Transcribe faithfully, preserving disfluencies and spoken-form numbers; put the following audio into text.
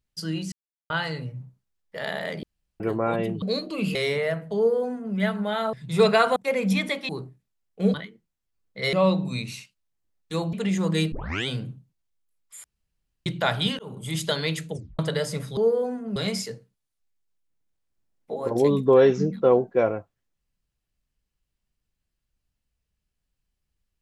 Suíça, Mali. Cara, Nevermind. um dos. É, pô, me amarro. Jogava, acredita que um é, jogos. Eu sempre joguei em Guitar Hero, justamente por conta dessa influência. Pô, tinha Somos Guitar dois Hero. então, cara.